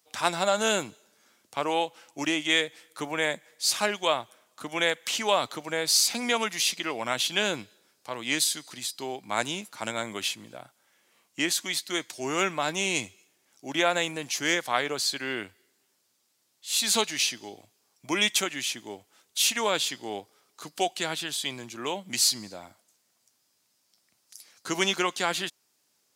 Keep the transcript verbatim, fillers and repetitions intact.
단 하나는 바로 우리에게 그분의 살과 그분의 피와 그분의 생명을 주시기를 원하시는 바로 예수 그리스도만이 가능한 것입니다. 예수 그리스도의 보혈만이 우리 안에 있는 죄의 바이러스를 씻어주시고 물리쳐 주시고 치료하시고 극복해 하실 수 있는 줄로 믿습니다. 그분이 그렇게 하실